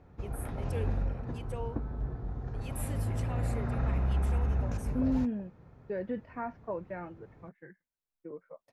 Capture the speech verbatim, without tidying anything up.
一次就一周一次去超市就买一周的东西回来。嗯，对，就 Tesco 这样子超市，比如说。